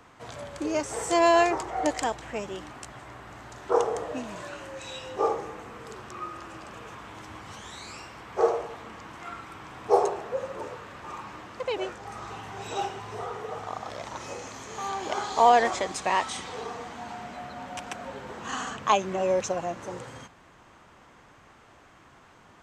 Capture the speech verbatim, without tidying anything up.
Yes, sir. Look how pretty. Yeah. Hey, baby. Oh, yeah. Oh, yeah. Oh, and a chin scratch. I know you're so handsome.